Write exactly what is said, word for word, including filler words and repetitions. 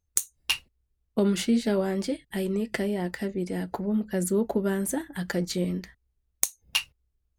Omushaija wangye aine eka yakabiri ahakuba omukazi w'okubanza akagyenda.